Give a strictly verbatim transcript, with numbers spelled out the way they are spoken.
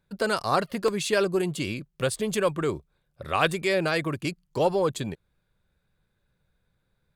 తన ఆర్థిక విషయాల గురించి ప్రశ్నించినప్పుడు రాజకీయ నాయకుడికి కోపం వచ్చింది.